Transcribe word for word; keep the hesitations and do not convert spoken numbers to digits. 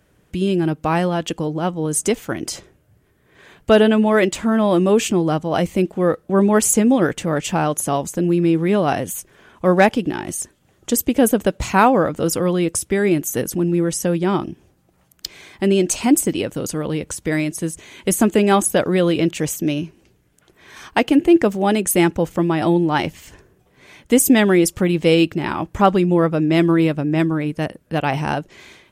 being on a biological level is different. But on a more internal, emotional level, I think we're we're more similar to our child selves than we may realize or recognize, just because of the power of those early experiences when we were so young. And the intensity of those early experiences is something else that really interests me. I can think of one example from my own life. This memory is pretty vague now, probably more of a memory of a memory that, that I have.